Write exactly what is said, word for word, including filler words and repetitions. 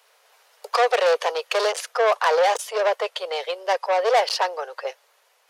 Kobre eta nikelezko aleazio batekin egindakoa dela esango nuke.